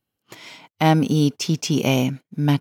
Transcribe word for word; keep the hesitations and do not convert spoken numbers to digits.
M E T T A, metta.